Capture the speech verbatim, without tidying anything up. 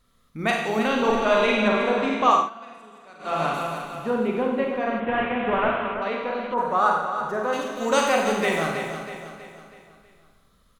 ਮੈਂ ਉਹਨਾਂ ਲੋਕਾਂ ਲਈ ਨਫ਼ਰਤ ਦੀ ਭਾਵਨਾ ਮਹਿਸੂਸ ਕਰਦਾ ਹਾਂ ਜੋ ਨਿਗਮ ਦੇ ਕਰਮਚਾਰੀਆਂ ਦੁਆਰਾ ਸਫਾਈ ਕਰਨ ਤੋਂ ਬਾਅਦ ਜਗ੍ਹਾ ਨੂੰ ਕੂੜਾ ਕਰ ਦਿੰਦੇ ਹਨ।